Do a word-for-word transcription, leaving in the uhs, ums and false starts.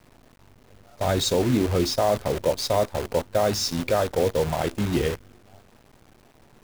大嫂要去沙頭角沙頭角街市街嗰度買啲嘢